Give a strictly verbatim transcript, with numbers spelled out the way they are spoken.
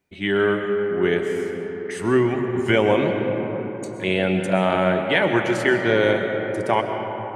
here with Drew Villam, and uh, yeah, we're just here to, to talk